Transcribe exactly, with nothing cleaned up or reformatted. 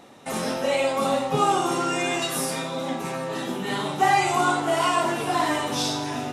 They were bullies too, now they want their revenge.